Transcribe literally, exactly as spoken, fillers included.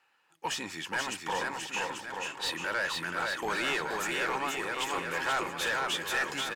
Ο συνηθισμένος πρόδρομος. Σήμερα έχουμε ένα ωραίο αφιέρωμα στον μεγάλο Τσέχο συνθέτη